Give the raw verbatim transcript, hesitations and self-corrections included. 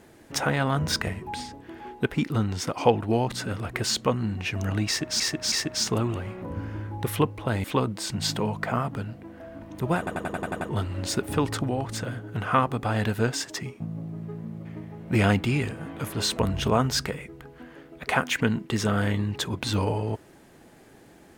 Entire landscapes, the peatlands that hold water like a sponge and release it, it, it slowly, the floodplain floods and store carbon, the wetlands that filter water and harbour biodiversity. The idea of the sponge landscape, a catchment designed to absorb